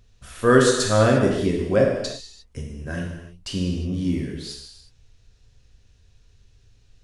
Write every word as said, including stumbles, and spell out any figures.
First time that he had wept in nineteen years.